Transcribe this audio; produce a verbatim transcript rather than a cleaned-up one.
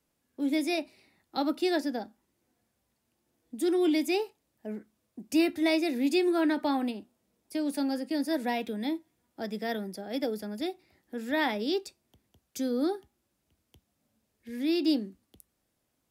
उसले चाहिँ अब के गर्छ त जुन उसले चाहिँ डेब्टलाई चाहिँ रिडिम गर्न पाउने चाहिँ उसँग चाहिँ के हुन्छ राइट हुने अधिकार हुन्छ है त उसँग चाहिँ राइट टु रिडिम